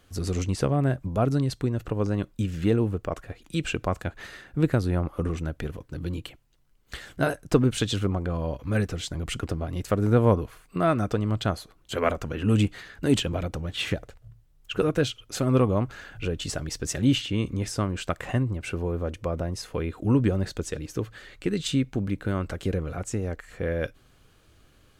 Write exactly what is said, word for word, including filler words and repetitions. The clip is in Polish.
zróżnicowane, bardzo niespójne w prowadzeniu i w wielu wypadkach i przypadkach wykazują różne pierwotne wyniki. No ale to by przecież wymagało merytorycznego przygotowania i twardych dowodów. No a na to nie ma czasu. Trzeba ratować ludzi, no i trzeba ratować świat. Szkoda też swoją drogą, że ci sami specjaliści nie chcą już tak chętnie przywoływać badań swoich ulubionych specjalistów, kiedy ci publikują takie rewelacje jak